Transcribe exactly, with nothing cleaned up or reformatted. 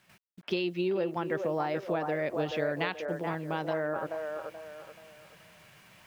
gave you a wonderful life, whether it was your natural born mother or